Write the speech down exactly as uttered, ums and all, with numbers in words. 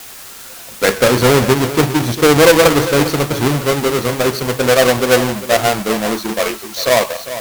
et see on tingitud siis toimub olukorra, kus väiksemate sundkondades on väiksematele erakondadel vähem võimalusi valitsus saada.